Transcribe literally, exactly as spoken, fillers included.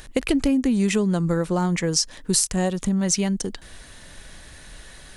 It contained the usual number of loungers, who stared at him as he entered.